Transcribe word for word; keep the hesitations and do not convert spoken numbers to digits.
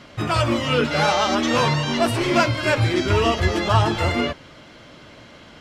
Tanultátok, a szívemre védül a bulvátok.